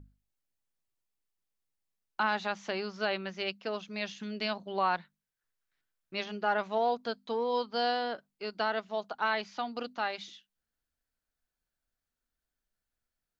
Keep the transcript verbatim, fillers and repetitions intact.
Ah, já sei, usei, mas é aqueles mesmo de enrolar. Mesmo dar a volta toda, eu dar a volta. Ai, são brutais.